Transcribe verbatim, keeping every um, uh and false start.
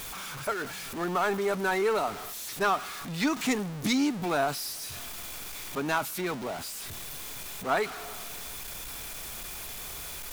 Remind me of Naila. Now, you can be blessed, but not feel blessed, right?